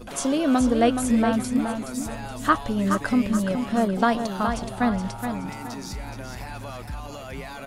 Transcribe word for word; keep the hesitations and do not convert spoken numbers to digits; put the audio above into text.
Italy among the lakes and mountains, happy in the company of her light-hearted friend.